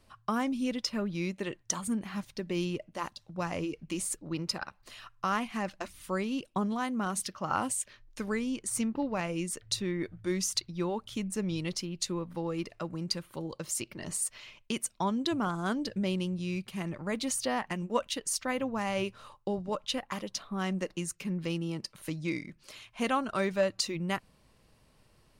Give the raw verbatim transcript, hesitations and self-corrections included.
I'm here to tell you that it doesn't have to be that way this winter. I have a free online masterclass, three simple ways to boost your kids' immunity to avoid a winter full of sickness. It's on demand, meaning you can register and watch it straight away or watch it at a time that is convenient for you. Head on over to nat